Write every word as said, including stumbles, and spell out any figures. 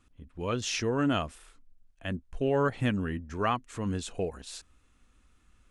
It was sure enough, and poor Henry dropped from his horse.